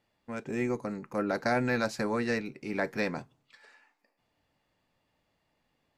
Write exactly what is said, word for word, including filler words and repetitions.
como te digo, con, con la carne, la cebolla y, y la crema.